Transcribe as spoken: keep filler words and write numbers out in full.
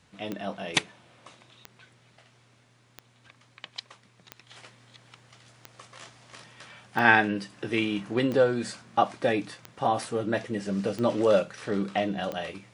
N L A. And the Windows Update password mechanism does not work through N L A.